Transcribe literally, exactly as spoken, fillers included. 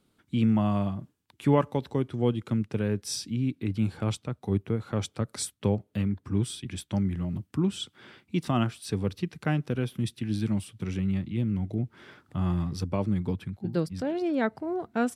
има кю ар код, който води към Threads и един хаштаг, който е хаштаг сто ем плюс или сто милиона плюс. И това нещо се върти така интересно и стилизирано с отражения и е много а, забавно и готинко. Доста е яко. Аз